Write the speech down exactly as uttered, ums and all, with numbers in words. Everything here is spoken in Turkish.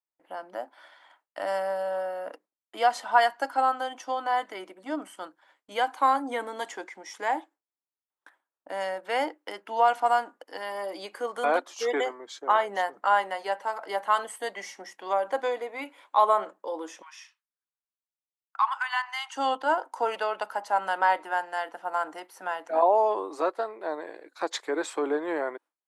depremde. Eee, yaş hayatta kalanların çoğu neredeydi biliyor musun? Yatağın yanına çökmüşler. Eee, ve, eee, duvar falan, eee, yıkıldığında Hayat böyle üçgeni şey Aynen, yapmışlar. aynen yata yatağın üstüne düşmüş duvarda böyle bir alan oluşmuş. Ama ölenlerin çoğu da koridorda kaçanlar, merdivenlerde falandı. Hepsi Ya, merdiven. o zaten, yani, kaç kere söyleniyor, yani.